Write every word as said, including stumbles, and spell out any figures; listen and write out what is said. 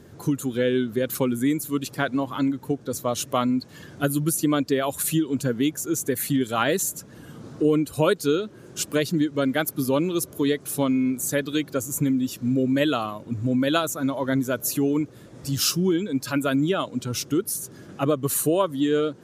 kulturell wertvolle Sehenswürdigkeiten auch angeguckt. Das war spannend. Also du bist jemand, der auch viel unterwegs ist, der viel reist. Und heute sprechen wir über ein ganz besonderes Projekt von Cedric. Das ist nämlich Momella. Und Momella ist eine Organisation, die Schulen in Tansania unterstützt. Aber bevor wir